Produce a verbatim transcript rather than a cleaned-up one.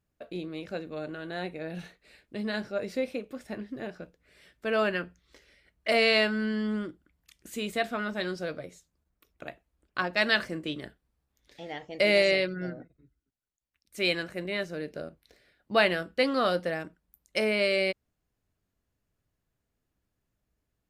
Y me dijo, tipo, no, nada que ver. No es nada hot. Y yo dije, posta, no es nada hot. Pero bueno. Eh, sí, ser famosa en un solo país. Re. Acá en Argentina. En Argentina eh, sobre todo. Sí, en Argentina sobre todo. Bueno, tengo otra. Eh,